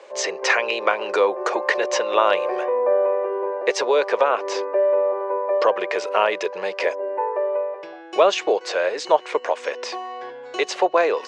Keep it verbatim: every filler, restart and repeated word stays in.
It's in tangy mango, coconut and lime. It's a work of art. Probably because I didn't make it. Welsh Water is not for profit. It's for Wales.